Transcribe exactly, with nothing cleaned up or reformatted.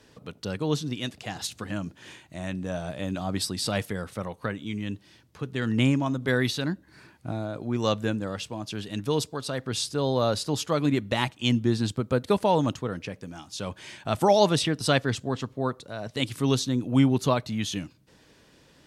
But uh, go listen to the Nth Cast for him. And uh, and obviously, Cy-Fair Federal Credit Union put their name on the Barry Center. Uh, we love them. They're our sponsors. And Villa Sport Cyprus still uh, still struggling to get back in business, but but go follow them on Twitter and check them out. So uh, for all of us here at the Cy-Fair Sports Report, uh, thank you for listening. We will talk to you soon.